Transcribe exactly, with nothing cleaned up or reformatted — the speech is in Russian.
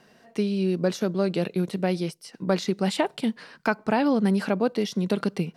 Ты большой блогер, и у тебя есть большие площадки, как правило, на них работаешь не только ты.